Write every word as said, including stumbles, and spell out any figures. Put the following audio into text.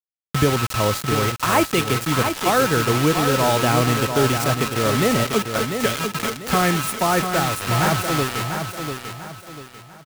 be able to tell a story. I think it's even harder to whittle it all down into thirty seconds or a minute. Times five thousand. Absolutely, absolutely, absolutely.